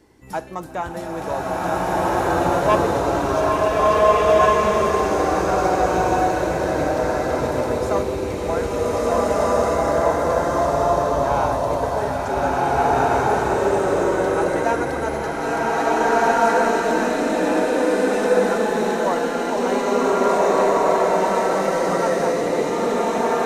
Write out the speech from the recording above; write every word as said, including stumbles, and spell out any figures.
At magkano yung withholding tax? Profit sound more. Yan. Ito po yung tsura ng at kailangan po natin ng